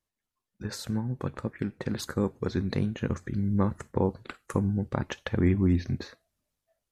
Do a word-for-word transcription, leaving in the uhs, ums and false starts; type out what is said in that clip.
The small but popular telescope was in danger of being mothballed for more budgetary reasons.